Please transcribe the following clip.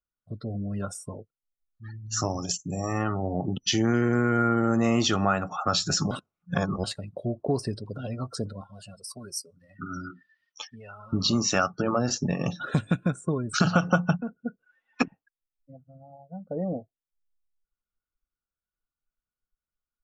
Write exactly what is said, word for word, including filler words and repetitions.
ことを思い出すと。うん、そうですね。もうじゅうねん以上前の話ですもん。確かに高校生とか大学生とかの話になるとそうですよね。うん、いや人生あっという間ですね。そうですね。いやなんかでも、